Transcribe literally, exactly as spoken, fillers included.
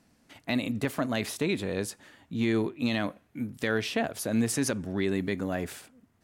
And in different life stages, you, you know, there are shifts. And this is a really big life